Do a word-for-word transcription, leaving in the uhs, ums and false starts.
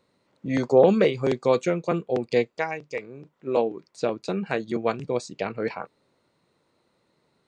如果未去過將軍澳嘅街景路就真係要搵個時間去行